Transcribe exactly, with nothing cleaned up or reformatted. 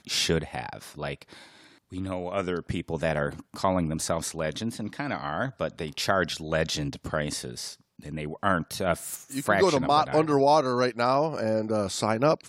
should have. Like, we know other people that are calling themselves legends, and kind of are, but they charge legend prices, and they aren't a fraction of it. You can go to Mott Underwater right now and uh, sign up